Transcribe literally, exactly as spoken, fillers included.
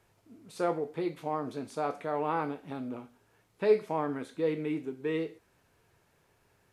several pig farms in South Carolina, and the pig farmers gave me the big